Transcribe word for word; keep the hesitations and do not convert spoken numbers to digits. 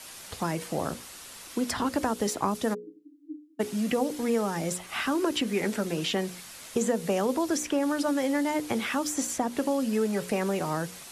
applied for. We talk about this often, but you don't realize how much of your information is available to scammers on the internet and how susceptible you and your family are